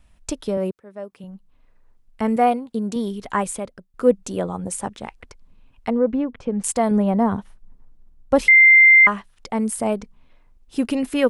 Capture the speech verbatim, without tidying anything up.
particularly provoking. And then, indeed, I said a good deal on the subject, and rebuked him sternly enough. But he laughed and said, "You can feel